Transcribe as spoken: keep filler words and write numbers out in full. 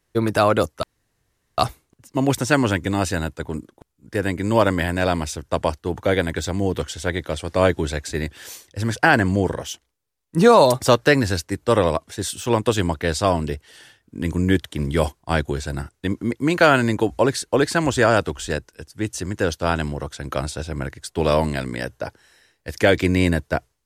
ole mitä odottaa. Mä muistan semmoisenkin asian, että kun tietenkin nuoren miehen elämässä tapahtuu kaikennäköisiä muutoksia, säkin kasvat aikuiseksi, niin esimerkiksi äänen murros. Joo. Sä oot teknisesti todella, siis sulla on tosi makea soundi, niin kuin nytkin jo aikuisena. Niin minkälainen, niin kuin, oliko, oliko semmoisia ajatuksia, että, että vitsi, mitä jos äänenmurroksen kanssa esimerkiksi tulee ongelmia, että, että käykin niin, että